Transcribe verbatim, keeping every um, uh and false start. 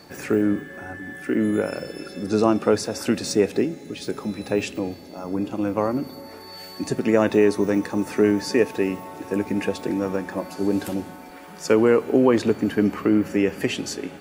Through, um, through uh, the design process through to C F D, which is a computational uh, wind tunnel environment. And typically ideas will then come through C F D. If they look interesting, they'll then come up to the wind tunnel. So we're always looking to improve the efficiency